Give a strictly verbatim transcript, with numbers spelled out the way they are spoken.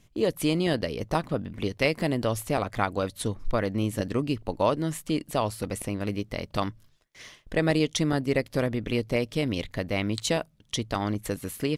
i ocijenio da je takva biblioteka nedostajala Kragujevcu, pored niza drugih pogodnosti za osobe sa invaliditetom. Prema riječima direktora biblioteke Mirka Demića, čitaonica za slijepe